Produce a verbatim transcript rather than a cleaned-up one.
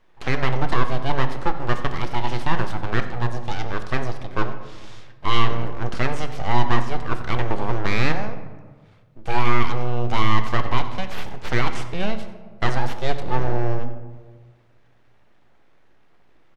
kam meine Mutter auf die Idee, mal zu gucken, was hat eigentlich der Regisseur dazu gemacht, und dann sind wir eben auf Transit gekommen. Ähm, und Transit äh, basiert auf einem Roman, der in der Zweiten Weltkriegszeit spielt. Also es geht um